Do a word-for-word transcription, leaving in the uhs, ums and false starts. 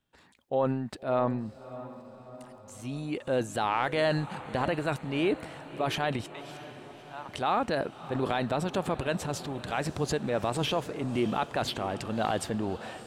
Und ähm, sie äh, sagen, da hat er gesagt, nee, wahrscheinlich nicht. Klar, der, wenn du rein Wasserstoff verbrennst, hast du dreißig Prozent mehr Wasserstoff in dem Abgasstrahl drin, als wenn du